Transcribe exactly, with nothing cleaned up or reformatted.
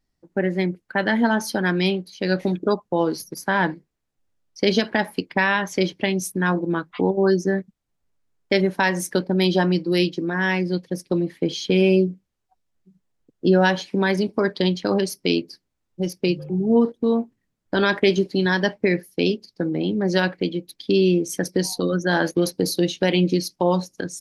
Por exemplo, cada relacionamento chega com um propósito, sabe? Seja para ficar, seja para ensinar alguma coisa. Teve fases que eu também já me doei demais, outras que eu me fechei. E eu acho que o mais importante é o respeito. Respeito mútuo. Eu não acredito em nada perfeito também, mas eu acredito que se as pessoas, as duas pessoas estiverem dispostas